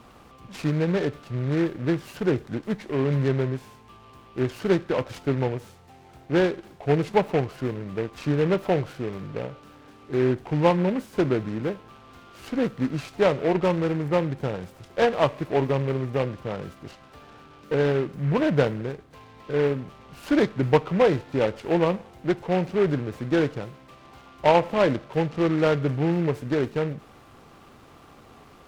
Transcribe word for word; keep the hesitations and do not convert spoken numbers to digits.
çiğneme etkinliği ve sürekli üç öğün yememiz, e, sürekli atıştırmamız ve konuşma fonksiyonunda, çiğneme fonksiyonunda e, kullanmamız sebebiyle sürekli işleyen organlarımızdan bir tanesidir. En aktif organlarımızdan bir tanesidir. E, bu nedenle e, sürekli bakıma ihtiyaç olan ve kontrol edilmesi gereken, altı aylık kontrollerde bulunması gereken